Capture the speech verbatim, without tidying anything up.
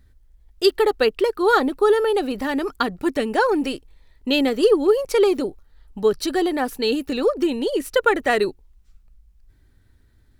ఇక్కడ పెట్లకు అనుకూలమైన విధానం అద్భుతంగా ఉంది, నేనది ఊహించలేదు. బొచ్చుగల నా స్నేహితులు దీన్ని ఇష్టపడతారు!